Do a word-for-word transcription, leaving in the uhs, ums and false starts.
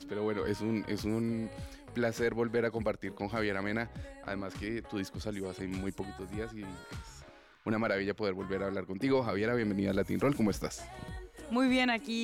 Pero bueno, es un, es un placer volver a compartir con Javier Amena. Además que tu disco salió hace muy poquitos días y es una maravilla poder volver a hablar contigo. Javiera, bienvenida a Latin Roll, ¿cómo estás? Muy bien, aquí